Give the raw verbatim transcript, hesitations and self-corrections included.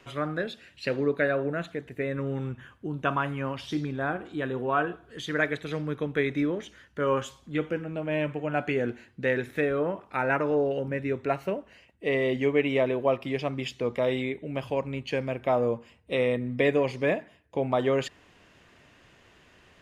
grandes, seguro que hay algunas que tienen un, un tamaño similar y al igual, sí es verdad que estos son muy competitivos, pero yo poniéndome un poco en la piel del C E O a largo o medio plazo, eh, yo vería, al igual que ellos han visto, que hay un mejor nicho de mercado en B dos B con mayores